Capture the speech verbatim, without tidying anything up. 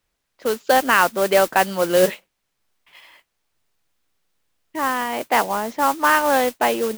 ชุดเสื้อหนาวตัวเดียวกันหมดเลย ใช่ แต่ว่าชอบมากเลยไปยู